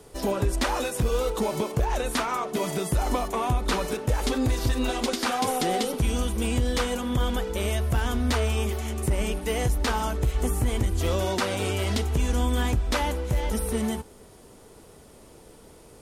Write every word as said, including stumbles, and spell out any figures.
Sport is college hood court, but bad as outdoors. Deserve an encore, the definition of a show. Excuse me, little mama, if I may take this thought and send it your way. And if you don't like that, then send it